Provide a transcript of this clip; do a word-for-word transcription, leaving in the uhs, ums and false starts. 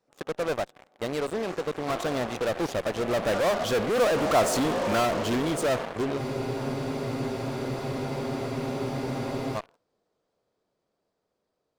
przygotowywać. Ja nie rozumiem tego tłumaczenia dziś ratusza, także dlatego, że Biuro Edukacji na dzielnicach...